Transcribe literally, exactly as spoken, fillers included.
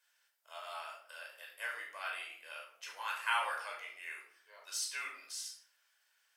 uh, uh, and everybody, uh, Juwan Howard hugging you, yeah. the students.